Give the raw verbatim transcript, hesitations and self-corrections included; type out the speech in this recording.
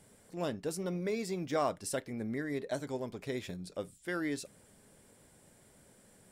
Glenn does an amazing job dissecting the myriad ethical implications of various